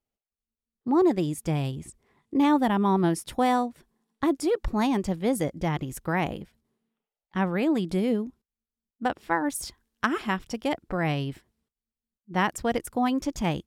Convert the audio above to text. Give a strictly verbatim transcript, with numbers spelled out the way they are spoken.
One of these days, now that I'm almost twelve, I do plan to visit Daddy's grave. I really do. But first, I have to get brave. That's what it's going to take.